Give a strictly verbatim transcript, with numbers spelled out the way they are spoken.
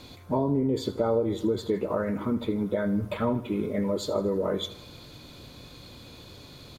All municipalities listed are in Huntingdon County unless otherwise